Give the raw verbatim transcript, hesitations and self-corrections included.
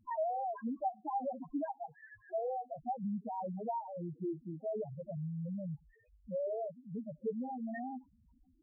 เออมีแต่ใจอย่างเดียวเออแต่ถ้าดีใจไม่ได้คือคือก็อยากจะทำอย่างนั้นเออนี่กับคุณแม่นะ